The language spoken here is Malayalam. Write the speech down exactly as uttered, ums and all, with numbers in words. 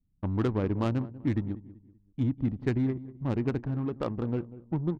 നമ്മുടെ വരുമാനം ഇടിഞ്ഞു. ഈ തിരിച്ചടിയെ മറികടക്കാനുള്ള തന്ത്രങ്ങൾ ഒന്നും